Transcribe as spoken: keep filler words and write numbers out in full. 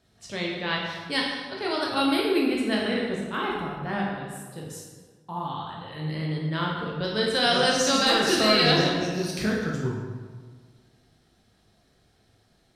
Strange guy. Yeah. Okay. Well, well, maybe we can get to that later because I thought that was just odd and, and not good. But let's uh, let's go back to the. Uh, his characters were